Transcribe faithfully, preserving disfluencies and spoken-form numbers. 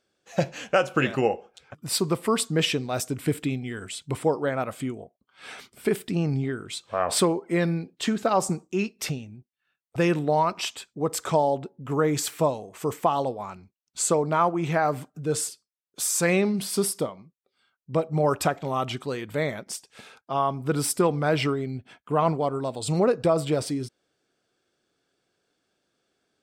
That's pretty yeah. cool. So the first mission lasted fifteen years before it ran out of fuel. fifteen years. Wow. So in two thousand eighteen, they launched what's called Grace Foe for follow-on. So now we have this same system, but more technologically advanced, um, that is still measuring groundwater levels. And what it does, Jesse, is